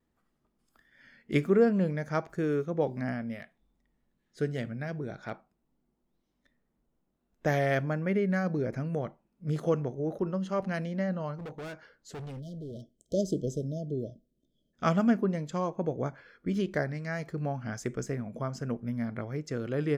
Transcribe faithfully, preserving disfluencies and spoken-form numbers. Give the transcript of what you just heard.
อีกเรื่องนึงนะครับคือเขาบอกงานเนี่ยส่วนใหญ่มันน่าเบื่อครับแต่มันไม่ได้น่าเบื่อทั้งหมดมีคนบอกว่าคุณต้องชอบงานนี้แน่นอนเขาบอกว่าส่วนใหญ่น่าเบื่อ เก้าสิบเปอร์เซ็นต์ น่าเบื่อเอาทำไมคุณยังชอบเขาบอกว่าวิธีการง่ายๆคือมองหา สิบเปอร์เซ็นต์ ของความสนุกในงานเราให้เจอและเรียน